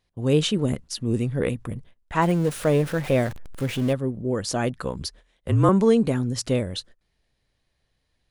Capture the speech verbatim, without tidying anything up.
Away she went, smoothing her apron, patting the fray of her hair, for she never wore side combs, and mumbling down the stairs.